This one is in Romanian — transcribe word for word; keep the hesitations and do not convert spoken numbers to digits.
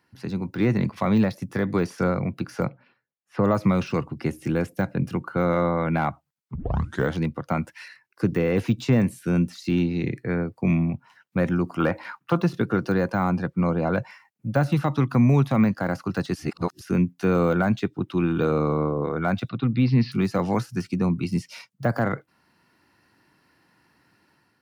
să zicem, cu prietenii, cu familia, știi, trebuie să un pic să, să o las mai ușor cu chestiile astea, pentru că, na, okay. Așa de important cât de eficient sunt și uh, cum merg lucrurile. Tot despre călătoria ta antreprenorială, dat fiind faptul că mulți oameni care ascultă acest sector sunt uh, la începutul uh, la începutul business-ului sau vor să deschidă un business, dacă ar